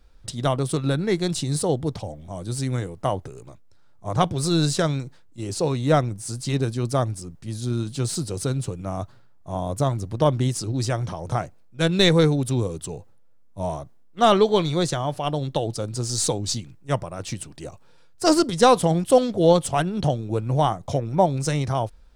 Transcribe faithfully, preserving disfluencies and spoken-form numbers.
提到，就是说人类跟禽兽不同啊，就是因为有道德嘛啊，它不是像野兽一样直接的就这样子，比如就适者生存啊啊这样子不断彼此互相淘汰，人类会互助合作啊。那如果你会想要发动斗争，这是兽性，要把它去除掉。这是比较从中国传统文化孔孟这一套